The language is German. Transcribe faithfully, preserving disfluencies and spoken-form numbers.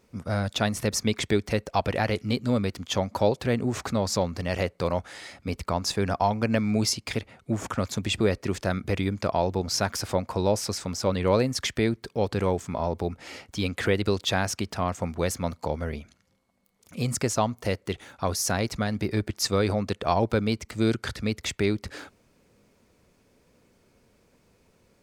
äh, Giant Steps mitgespielt hat. Aber er hat nicht nur mit dem John Coltrane aufgenommen, sondern er hat auch noch mit ganz vielen anderen Musikern aufgenommen. Zum Beispiel hat er auf dem berühmten Album Saxophone Colossus von Sonny Rollins gespielt oder auch auf dem Album The Incredible Jazz Guitar von Wes Montgomery. Insgesamt hat er als Sideman bei über zweihundert Alben mitgewirkt, mitgespielt.